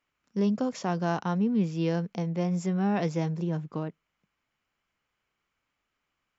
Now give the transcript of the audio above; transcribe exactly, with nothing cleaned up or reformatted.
Lengkok Saga Army Museum and Bethesda Assembly of God